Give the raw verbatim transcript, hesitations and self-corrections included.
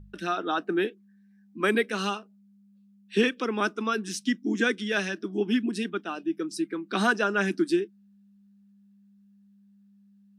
था रात में, मैंने कहा हे परमात्मा, जिसकी पूजा किया है तो वो भी मुझे बता दे, कम से कम कहाँ जाना है तुझे।